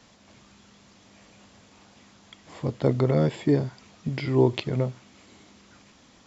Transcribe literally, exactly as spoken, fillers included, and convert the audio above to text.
фотография джокера